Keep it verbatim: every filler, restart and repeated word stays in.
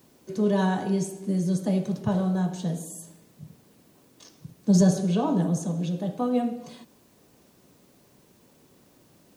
która jest, zostaje podpalona przez no, zasłużone osoby, że tak powiem.